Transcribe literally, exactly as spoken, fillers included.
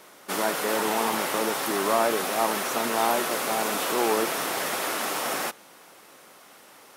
Right there, the one on the furthest to your right is Island Sunrise, that's Island Shores.